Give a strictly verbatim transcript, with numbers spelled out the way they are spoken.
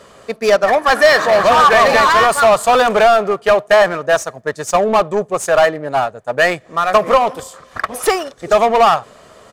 Olimpíada. Vamos fazer, gente? Vamos, gente, gente, olha só, só lembrando que ao término dessa competição, uma dupla será eliminada, tá bem? Maravilha. Estão prontos? Sim. Então vamos lá.